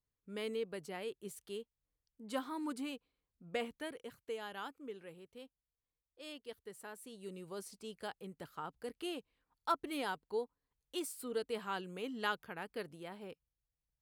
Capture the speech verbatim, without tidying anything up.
میں نے بجائے اس کے جہاں مجھے بہتر اختیارات مل رہے تھے، ایک اختصاصی یونیورسٹی کا انتخاب کر کے اپنے آپ کو اس صورت حال میں لا کھڑا کر دیا ہے۔